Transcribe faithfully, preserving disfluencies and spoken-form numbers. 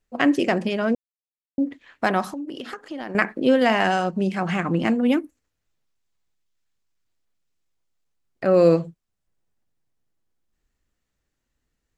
ăn chị cảm thấy nó và nó không bị hắc hay là nặng như là mì hảo hảo mình ăn đâu nhá. Ừ.